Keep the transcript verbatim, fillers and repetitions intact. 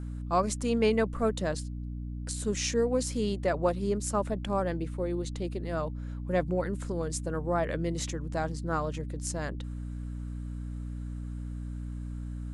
Augustine made no protest. So sure was he that what he himself had taught him before he was taken ill would have more influence than a rite administered without his knowledge or consent.